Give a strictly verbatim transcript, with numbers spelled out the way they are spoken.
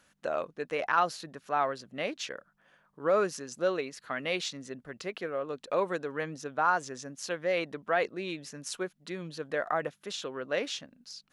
though, that they ousted the flowers of nature. Roses, lilies, carnations in particular looked over the rims of vases and surveyed the bright leaves and swift dooms of their artificial relations.